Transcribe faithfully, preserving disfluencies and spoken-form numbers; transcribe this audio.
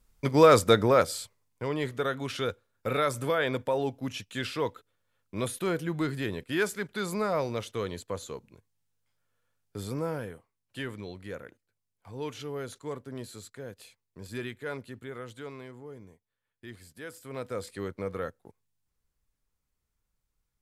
Глаз да глаз. У них, дорогуша, раз-два и на полу куча кишок, но стоят любых денег, если б ты знал, на что они способны. «Знаю», — кивнул Геральт. «Лучшего эскорта не сыскать. Зериканки — прирожденные воины. Их с детства натаскивают на драку».